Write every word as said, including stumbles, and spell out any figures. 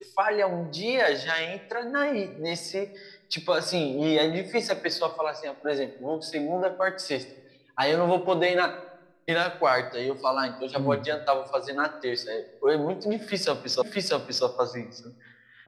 falha um dia, já entra naí, nesse, tipo assim, e é difícil a pessoa falar assim, ó, por exemplo, vamos segunda, quarta e sexta, aí eu não vou poder ir na, ir na quarta, aí eu falar, ah, então já vou adiantar, vou fazer na terça, é, é muito difícil a pessoa, difícil a pessoa fazer isso.